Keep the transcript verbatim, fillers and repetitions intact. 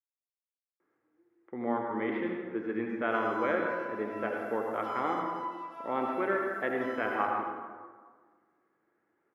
For more information, visit Instat on the web at instat sports dot com or on Twitter at instat hockey.